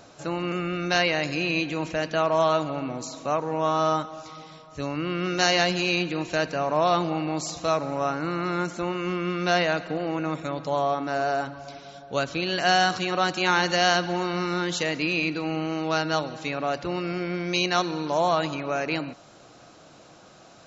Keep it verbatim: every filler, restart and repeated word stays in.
ثم يهيج فتراه مصفرا ثم يهيج فتراه مصفرا ثم يكون حطاما وفي الآخرة عذاب شديد ومغفرة من الله ورضوان